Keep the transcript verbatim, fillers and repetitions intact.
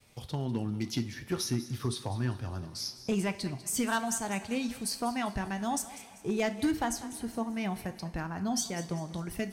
important dans le métier du futur, c'est qu'il faut se former en permanence. Exactement. C'est vraiment ça la clé. Il faut se former en permanence. Et il y a deux façons de se former en fait en permanence. Il y a dans, dans le fait